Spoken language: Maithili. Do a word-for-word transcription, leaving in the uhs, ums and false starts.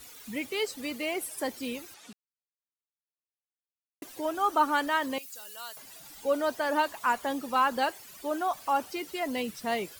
ब्रिटिश विदेश सचिव कोनो बहाना नहि चलत, कोनो तरहक आतंकवादक कोनो औचित्य नहि छैक।